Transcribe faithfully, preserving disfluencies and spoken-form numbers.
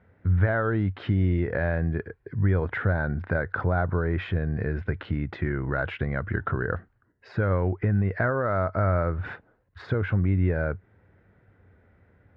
very key and real trend that collaboration is the key to ratcheting up your career. So in the era of social media